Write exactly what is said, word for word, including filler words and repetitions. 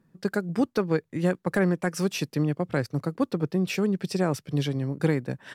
Ты как будто бы, я, по крайней мере, так звучит, ты меня поправь, но как будто бы ты ничего не потеряла с понижением грейда.